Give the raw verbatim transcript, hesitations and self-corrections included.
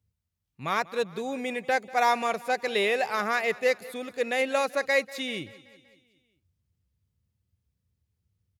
मात्र दू मिनटक परामर्शक लेल अहाँ एतेक शुल्क नहि लऽ सकैत छी!